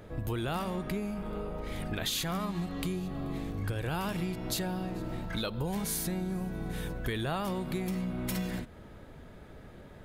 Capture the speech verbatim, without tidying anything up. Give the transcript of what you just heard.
बुलाओगे न शाम की करारी चाय, लबों से यूं पिलाओगे